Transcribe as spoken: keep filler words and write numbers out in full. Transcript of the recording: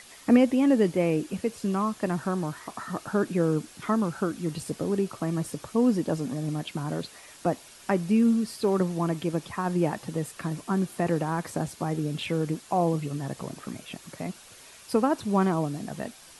I mean, at the end of the day, if it's not going to harm or hurt your harm or hurt your disability claim, I suppose it doesn't really much matter. But I do sort of want to give a caveat to this kind of unfettered access by the insurer to all of your medical information. Okay, so that's one element of it.